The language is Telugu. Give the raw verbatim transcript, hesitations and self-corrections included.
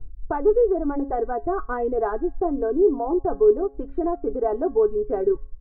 పదవీ విరమణ తర్వాత ఆయన రాజస్థాన్లోని మౌంట్ అబూలో శిక్షణా శిబిరాల్లో బోధించాడు.